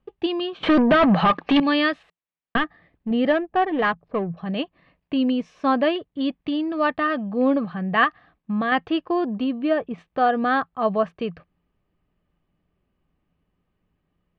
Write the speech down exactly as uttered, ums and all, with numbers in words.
तिमी शुद्ध भक्तिमय निरन्तर लाग्छौ भने तिमी सधैँ यी तीनवटा गुणभन्दा माथिको दिव्य स्तरमा अवस्थित